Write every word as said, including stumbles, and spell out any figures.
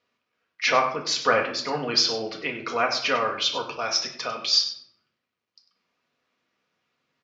Chocolate spread is normally sold in glass jars or plastic tubs.